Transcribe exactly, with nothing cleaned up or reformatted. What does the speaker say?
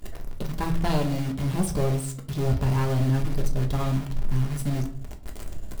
back then in, in high school, I was, he went by Alan, and I think it was by Don. Uh, his name is